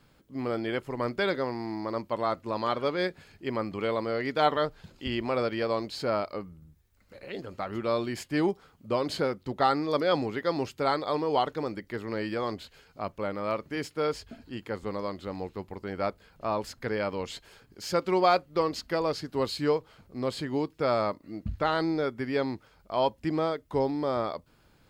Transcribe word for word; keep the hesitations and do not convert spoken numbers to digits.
me n'aniré a Formentera, que me n'han parlat la mar de bé, i m'enduré la meva guitarra, i m'agradaria, doncs, eh, bé, intentar viure l'estiu, doncs, eh, tocant la meva música, mostrant el meu art, que m'han dit que és una illa, doncs, plena d'artistes i que es dona, doncs, molta oportunitat als creadors. S'ha trobat, doncs, que la situació no ha sigut eh, tan, diríem, òptima com eh,